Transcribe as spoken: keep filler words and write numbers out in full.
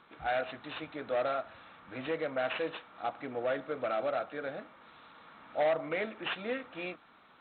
I R C T C के द्वारा भेजे गए मैसेज आपके मोबाइल पे बराबर आते रहें। और मेल इसलिए कि